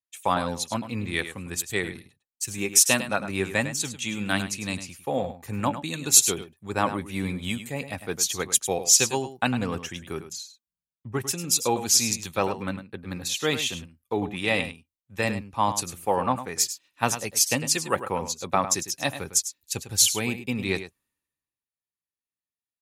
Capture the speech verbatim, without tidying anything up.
files on India from this period, to the extent that the events of June nineteen eighty-four cannot be understood without reviewing U K efforts to export civil and military goods. Britain's Overseas Development Administration, O D A, then part of the Foreign Office, has extensive records about its efforts to persuade India